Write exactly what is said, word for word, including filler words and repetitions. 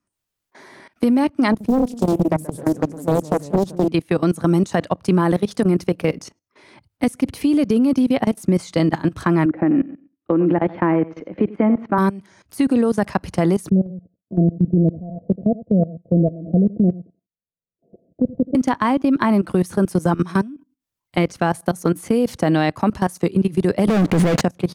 Wir merken an vielen Stellen, dass sich unsere Gesellschaft nicht in die für unsere Menschheit optimale Richtung entwickelt. Es gibt viele Dinge, die wir als Missstände anprangern können. Ungleichheit, Effizienzwahn, zügelloser Kapitalismus und Fundamentalismus. Gibt es hinter all dem einen größeren Zusammenhang? Etwas, das uns hilft, ein neuer Kompass für individuelle und gesellschaftliche